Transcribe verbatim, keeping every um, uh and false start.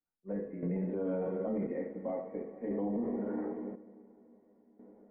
let the ninja, I mean, the Xbox take, take over.